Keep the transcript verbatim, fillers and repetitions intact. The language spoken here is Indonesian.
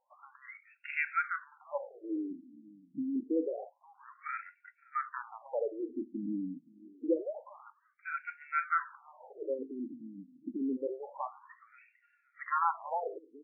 Coba kalau itu ya dan itu menjadi apa sekarang